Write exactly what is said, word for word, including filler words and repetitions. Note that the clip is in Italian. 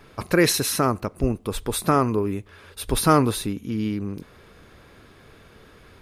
a trecentosessanta, appunto, spostandovi, spostandosi i,